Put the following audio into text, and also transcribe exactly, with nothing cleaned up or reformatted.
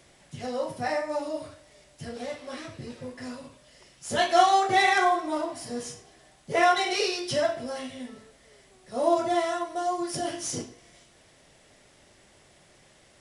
Tell Pharaoh to let my people go. Say, go down, Moses, down in Egypt land. Go down, Moses.